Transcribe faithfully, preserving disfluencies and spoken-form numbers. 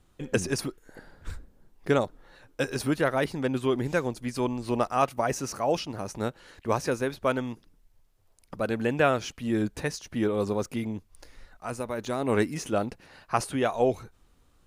Es ist... Genau. Es wird ja reichen, wenn du so im Hintergrund wie so, ein, so eine Art weißes Rauschen hast, ne? Du hast ja selbst bei einem, bei einem Länderspiel, Testspiel oder sowas gegen Aserbaidschan oder Island, hast du ja auch